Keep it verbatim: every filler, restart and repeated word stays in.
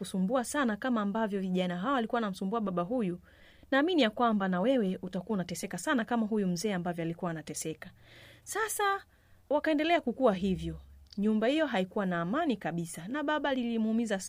kusumbua sana kama ambavyo vijana hawa walikuwa wanamsumbua baba huyu, naamini ya kwamba na wewe utakuwa unateseka sana kama huyu mzee ambavyo alikuwa anateseka. Sasa wakaendelea kukua hivyo. Nyumba hiyo haikuwa na amani kabisa, na baba lilimuumiza